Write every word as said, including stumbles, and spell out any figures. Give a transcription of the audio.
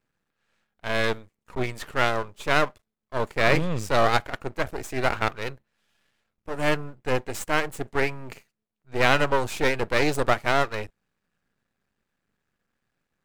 Um, Queen's Crown champ. Okay, mm. so I, I could definitely see that happening. But then they're, they're starting to bring the animal Shayna Baszler back, aren't they?